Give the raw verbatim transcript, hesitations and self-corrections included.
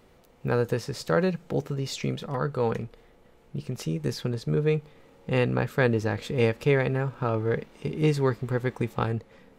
Now that this is started, both of these streams are going. You can see this one is moving, and my friend is actually A F K right now. However, it is working perfectly fine.